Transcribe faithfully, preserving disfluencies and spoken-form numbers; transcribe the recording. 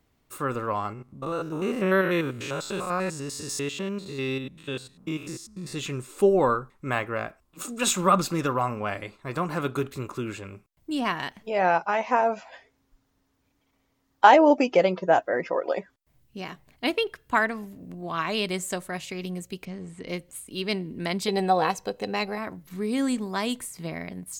further on. But the way the narrative justifies this decision, it just is decision for Magrat, just rubs me the wrong way. I don't have a good conclusion. Yeah. Yeah, I have... I will be getting to that very shortly. Yeah. I think part of why it is so frustrating is because it's even mentioned in the last book that Magrat really likes Varyn's